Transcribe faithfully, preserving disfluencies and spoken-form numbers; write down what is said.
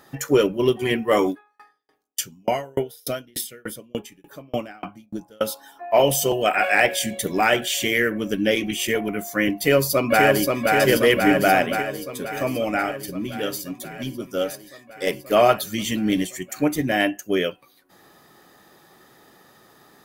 twelve Willow Glen Road. Tomorrow, Sunday service, I want you to come on out and be with us. Also, I ask you to like, share with a neighbor, share with a friend. Tell somebody, tell, somebody, tell everybody somebody, to somebody, come on out to meet us and to be with us at God's Vision Ministry, twenty-nine twelve